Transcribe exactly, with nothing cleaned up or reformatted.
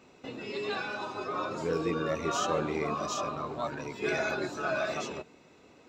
Wazillahi sholihin. Assalamualaikum ya Habibullah.